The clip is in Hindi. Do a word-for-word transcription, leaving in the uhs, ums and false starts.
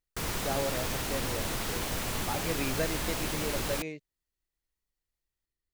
क्या वो रह सकते हैं नहीं रह सकते। बाकी रीजन इसके पीछे ये लगता है कि